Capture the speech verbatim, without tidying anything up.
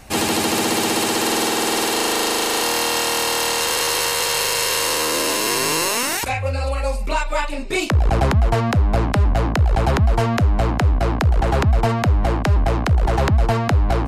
Back with another one of those block rockin' beats.